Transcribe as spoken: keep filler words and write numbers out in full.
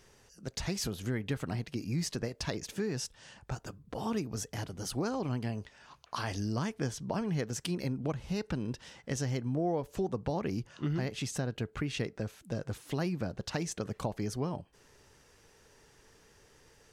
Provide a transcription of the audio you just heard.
the taste was very different. I had to get used to that taste first, but the body was out of this world. And I'm going, I like this. I'm going to have this again. And what happened as I had more for the body, mm-hmm. I actually started to appreciate the, the the flavor, the taste of the coffee as well.